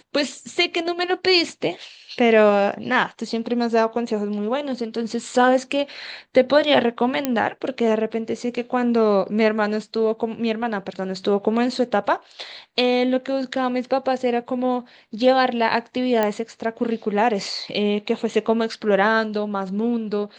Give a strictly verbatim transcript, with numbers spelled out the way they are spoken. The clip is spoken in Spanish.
Pues sé que no me lo pediste, pero nada, tú siempre me has dado consejos muy buenos, entonces sabes que te podría recomendar, porque de repente sé que cuando mi hermano estuvo como, mi hermana, perdón, estuvo como en su etapa, eh, lo que buscaban mis papás era como llevarla a actividades extracurriculares, eh, que fuese como explorando más mundo,